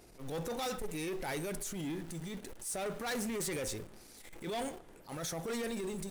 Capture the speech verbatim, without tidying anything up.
গতকাল থেকে টাইগার থ্রির টিকিট সারপ্রাইজলি এসে গেছে এবং আমরা সকলেই জানি যেদিন